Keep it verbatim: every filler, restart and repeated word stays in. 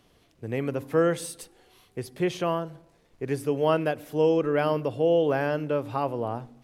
The name of the first is Pishon. It is the one that flowed around the whole land of Havilah.